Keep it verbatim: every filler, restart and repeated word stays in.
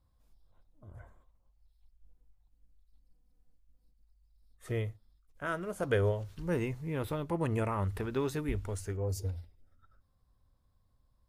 Sì. Ah, non lo sapevo. Vedi, io sono proprio ignorante, devo seguire un po' queste cose.